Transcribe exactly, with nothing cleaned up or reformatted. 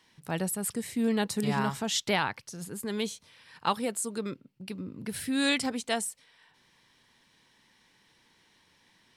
weil das das Gefühl natürlich ja. noch verstärkt. Das ist nämlich auch jetzt so ge- ge- gefühlt, habe ich das